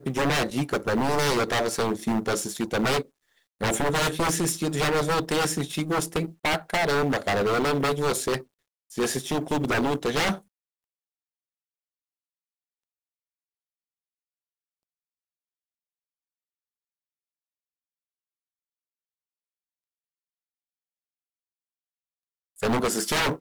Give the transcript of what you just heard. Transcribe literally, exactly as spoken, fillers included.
pediu uma dica pra mim, né? Eu tava sem um filme pra assistir também. É um filme que eu já tinha assistido já, mas voltei a assistir e gostei pra caramba, cara. Eu lembrei de você. Você assistiu o Clube da Luta já? Você nunca assistiu?